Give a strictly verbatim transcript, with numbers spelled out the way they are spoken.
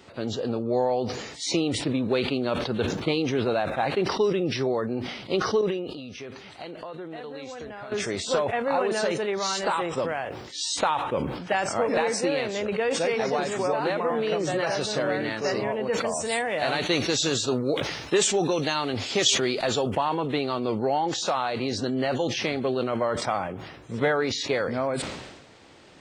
And the world seems to be waking up to the dangers of that fact, including Jordan, including Egypt, and other Middle everyone Eastern knows, countries. So look, I would say that Iran stop is a them. Threat. Stop them. That's what right. we're That's doing. The, answer. the negotiations well, well, whatever means necessary, Nancy. Then you're in a different scenario. And I think this is the this will go down in history as Obama being on the wrong side. He's the Neville Chamberlain of our time. Very scary. No, it's